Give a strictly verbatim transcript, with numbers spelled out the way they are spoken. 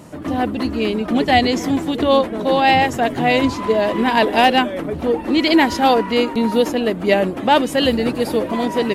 Ta birge ni, mutane sun fito kowa ya sa kayan shi da na al'ada. To ni da ina shawar dai in zo sallar biyano. Babu sallar da nake so kamar sallar